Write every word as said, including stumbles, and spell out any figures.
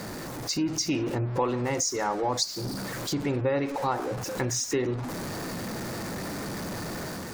T T and Polynesia watched him, keeping very quiet and still.